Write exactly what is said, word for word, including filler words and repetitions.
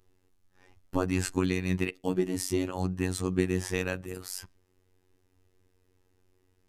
Pode escolher entre obedecer ou desobedecer a Deus.